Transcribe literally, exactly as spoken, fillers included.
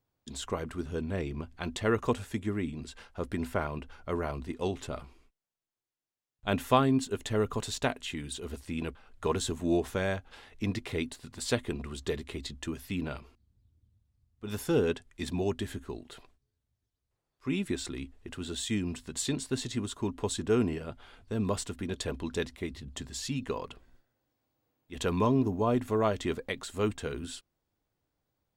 inscribed with her name, and terracotta figurines have been found around the altar. And finds of terracotta statues of Athena, goddess of warfare, indicate that the second was dedicated to Athena. But the third is more difficult. Previously, it was assumed that since the city was called Posidonia, there must have been a temple dedicated to the sea god. Yet among the wide variety of ex-votos,